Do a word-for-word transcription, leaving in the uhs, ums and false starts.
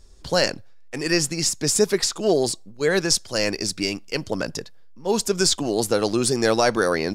plan. And it is these specific schools where this plan is being implemented. Most of the schools that are losing their librarians